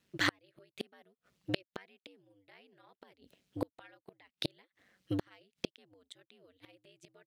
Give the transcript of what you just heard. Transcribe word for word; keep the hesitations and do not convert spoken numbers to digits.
ଭାରି ହୋଇଥିବାରୁ ବେପାରୀଟି ମୁଣ୍ଡାଇ ନ ପାରି ଗୋପାଳକୁ ଡାକିଲା, ଭାଇ ଟିକେ ବୋଝଟି ଓହ୍ଲାଇ ଦେଇଯିବ